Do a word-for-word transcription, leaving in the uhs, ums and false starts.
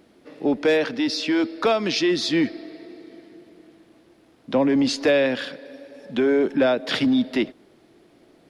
au Père des cieux, comme Jésus dans le mystère de la Trinité.